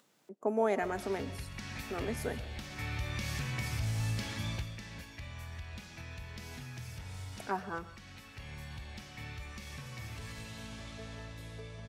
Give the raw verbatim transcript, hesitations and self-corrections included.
¿Cómo era más o menos? No me suena. Ajá.